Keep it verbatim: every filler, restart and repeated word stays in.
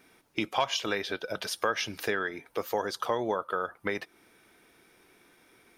He postulated a dispersion theory before his co-worker made